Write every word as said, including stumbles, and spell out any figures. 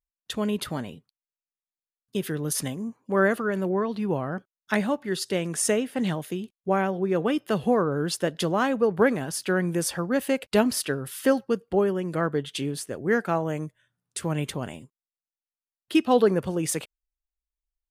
twenty twenty. If you're listening, wherever in the world you are, I hope you're staying safe and healthy while we await the horrors that July will bring us during this horrific dumpster filled with boiling garbage juice that we're calling twenty twenty. Keep holding the police accountable.